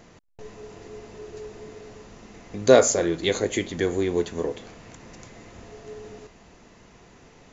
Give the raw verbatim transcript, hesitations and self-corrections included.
да салют я хочу тебя выебать в рот